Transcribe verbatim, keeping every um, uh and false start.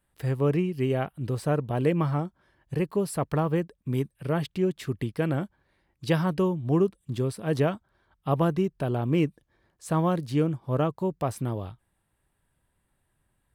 ᱯᱷᱮᱵᱨᱩᱣᱟᱨᱤ ᱨᱮᱭᱟᱜ ᱫᱚᱥᱟᱨ ᱵᱟᱞᱮ ᱢᱟᱦᱟ ᱨᱮᱠᱚ ᱥᱟᱯᱲᱟᱣᱮᱫ ᱢᱤᱫ ᱨᱟᱥᱴᱨᱤᱭᱚ ᱪᱷᱩᱴᱤ ᱠᱟᱱᱟ, ᱡᱟᱦᱟᱸ ᱫᱚ ᱢᱩᱲᱩᱫ ᱡᱚᱥ ᱟᱡᱟᱜ ᱟᱵᱟᱫᱤ ᱛᱟᱞᱟ ᱢᱤᱫ ᱥᱟᱣᱟᱨ ᱡᱤᱭᱚᱱ ᱦᱚᱨᱟ ᱠᱚ ᱯᱟᱥᱱᱟᱣᱟ ᱾